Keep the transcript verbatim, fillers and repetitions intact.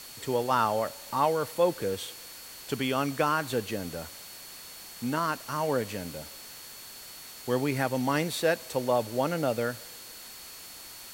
to allow our, our focus to be on God's agenda, not our agenda, where we have a mindset to love one another